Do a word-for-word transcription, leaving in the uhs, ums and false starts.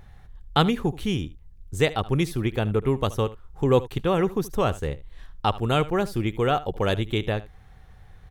আমি সুখী যে আপুনি চুৰিকাণ্ডটোৰ পাছত সুৰক্ষিত আৰু সুস্থ আছে। আপোনাৰ পৰা চুৰি কৰা অপৰাধীকেইটাক